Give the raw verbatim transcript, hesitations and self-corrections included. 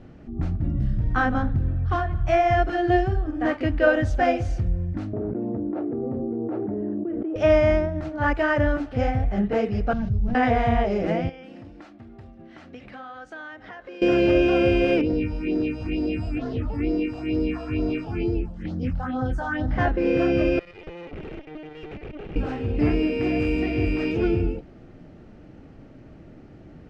I'm a hot air balloon that could go to space with the air like I don't care. And baby, by the way, because I'm happy, because I'm happy.